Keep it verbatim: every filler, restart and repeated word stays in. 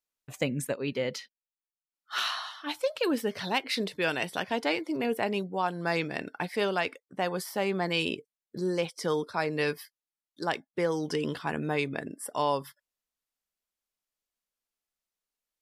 of things that we did? I think it was the collection, to be honest. Like, I don't think there was any one moment. I feel like there were so many little kind of like building kind of moments of